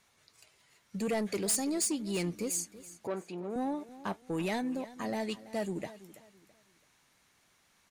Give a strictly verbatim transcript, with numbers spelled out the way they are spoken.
Durante los años siguientes, continuó apoyando a la dictadura.